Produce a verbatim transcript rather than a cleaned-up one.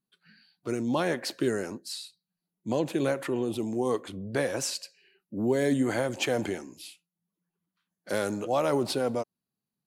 But in my experience, multilateralism works best where you have champions. And what I would say about